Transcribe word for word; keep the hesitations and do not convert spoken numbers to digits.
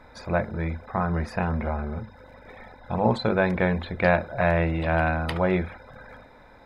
select the primary sound driver. I'm also then going to get a uh, wave